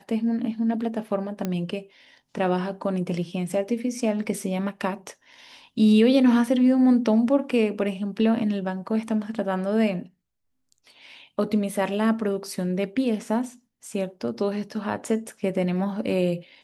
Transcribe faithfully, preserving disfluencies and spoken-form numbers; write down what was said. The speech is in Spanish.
es, un, es una plataforma también que trabaja con inteligencia artificial que se llama Cat. Y oye, nos ha servido un montón porque, por ejemplo, en el banco estamos tratando de optimizar la producción de piezas, ¿cierto? Todos estos assets que tenemos eh,